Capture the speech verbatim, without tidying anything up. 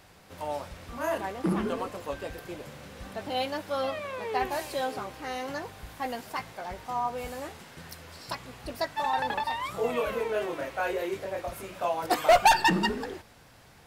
Ồ, má lại nó sạch cho con trong khẩu chạy cái kiaแต่เทnó cơ mà ta tới trường sòng thang nó hay là sạch cả lại co bên nó sạch chụp sạch co nó sạch ôi nhội thêm lên một mẻ tay ấy chẳng hay có si co